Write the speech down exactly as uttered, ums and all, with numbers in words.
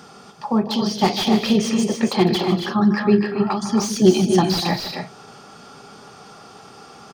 Porches that showcases the potential of concrete are also seen in some structure.